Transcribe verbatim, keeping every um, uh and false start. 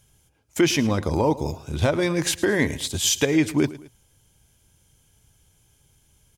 Fishing like a local is having an experience that stays with